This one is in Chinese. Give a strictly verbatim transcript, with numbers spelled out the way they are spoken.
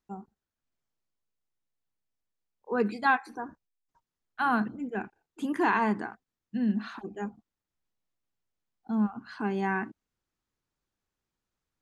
嗯，我知道知道，嗯，那个挺可爱的。嗯，好的，嗯，好呀。